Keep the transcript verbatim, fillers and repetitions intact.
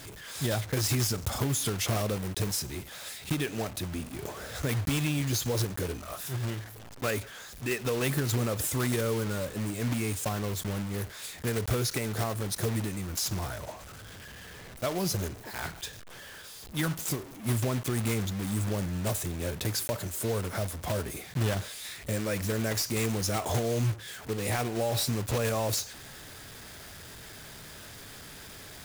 Yeah. Because he's a poster child of intensity. He didn't want to beat you. Like, beating you just wasn't good enough. Mm-hmm. Like, the, the Lakers went up three oh in, a, in the N B A Finals one year, and in the post-game conference, Kobe didn't even smile. That wasn't an act. You're th- you've won three games, but you've won nothing yet. It takes fucking four to have a party. Yeah. And, like, their next game was at home, where they hadn't lost in the playoffs.